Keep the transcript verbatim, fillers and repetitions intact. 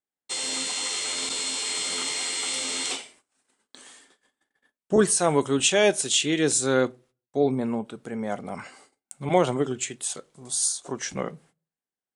Пульт сам выключается через полминуты примерно. Можно выключить вручную.